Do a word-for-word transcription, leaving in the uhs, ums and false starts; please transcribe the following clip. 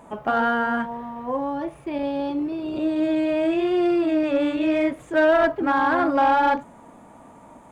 Посемі сот молодців.